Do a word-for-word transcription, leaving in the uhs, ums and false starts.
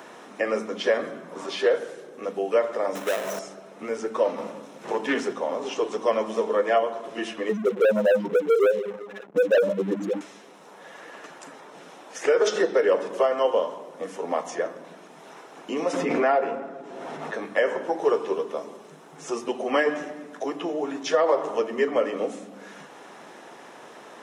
е назначен за шеф на Булгартрансгаз незаконно, против закона, защото закона го забранява като бивш министър да не може да даде позиция. В следващия период, и това е нова информация, има сигнали към Европрокуратурата с документи, които уличават Владимир Малинов